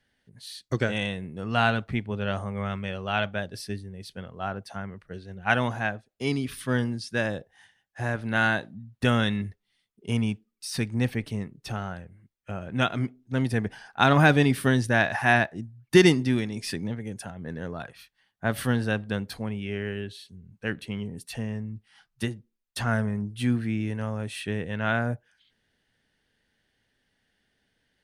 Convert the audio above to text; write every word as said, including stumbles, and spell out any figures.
Okay. And a lot of people that I hung around made a lot of bad decisions. They spent a lot of time in prison. I don't have any friends that have not done any significant time. Uh, no, I mean, let me tell you, I don't have any friends that had didn't do any significant time in their life. I have friends that have done twenty years, thirteen years, ten, did time in juvie and all that shit. And I,